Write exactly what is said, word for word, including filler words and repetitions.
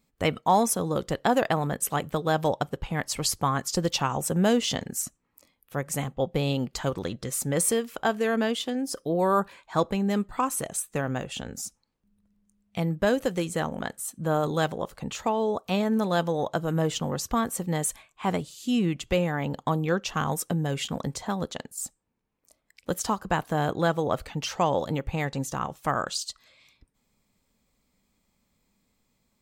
They've also looked at other elements like the level of the parent's response to the child's emotions. For example, being totally dismissive of their emotions or helping them process their emotions. And both of these elements, the level of control and the level of emotional responsiveness, have a huge bearing on your child's emotional intelligence. Let's talk about the level of control in your parenting style first.